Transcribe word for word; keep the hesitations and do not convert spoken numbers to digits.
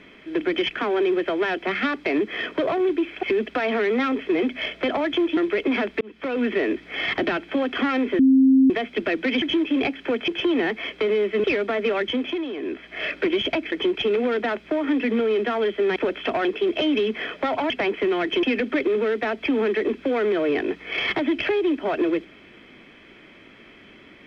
the British colony was allowed to happen will only be soothed by her announcement that Argentina and Britain have been frozen. About four times as invested by British Argentine exports to Argentina than is in here by the Argentinians. British exports to Argentina were about four hundred million dollars in exports to nineteen eighty, while our banks in Argentina to Britain were about two hundred four million dollars. As a trading partner with